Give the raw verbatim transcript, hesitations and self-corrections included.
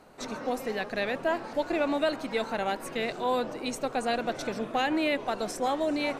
postelja kreveta. Pokrivamo veliki dio Hrvatske, od istoka Zagrebačke županije pa do Slavonije